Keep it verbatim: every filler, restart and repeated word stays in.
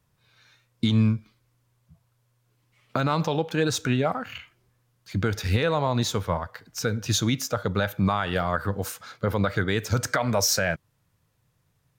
in een aantal optredens per jaar. Het gebeurt helemaal niet zo vaak. Het, zijn, het is zoiets dat je blijft najagen of waarvan dat je weet, het kan dat zijn.